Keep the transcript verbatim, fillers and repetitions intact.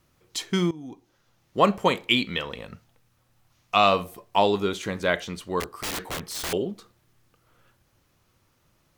two, one point eight million of all of those transactions were Creator Coins sold.